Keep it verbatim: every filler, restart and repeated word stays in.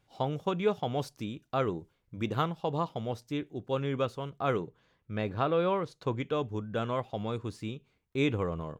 সংসদীয় সমষ্টি আৰু বিধানসভা সমষ্টিৰ উপ-নিৰ্বাচন আৰু মেঘালয়ৰ স্থগিত ভোটদানৰ সময়সূচী এই ধৰণৰ: